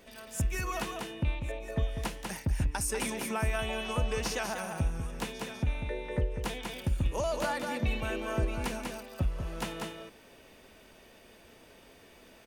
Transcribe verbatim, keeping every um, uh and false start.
I say you fly and you know the shine. Oh God, give me my money.